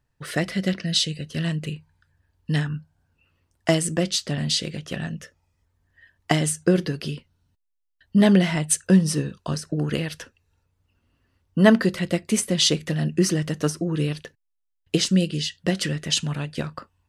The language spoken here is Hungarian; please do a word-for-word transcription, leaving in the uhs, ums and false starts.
A fedhetetlenséget jelenti? Nem. Ez becstelenséget jelent. Ez ördögi. Nem lehetsz önző az Úrért. Nem köthetek tisztességtelen üzletet az Úrért, és mégis becsületes maradjak.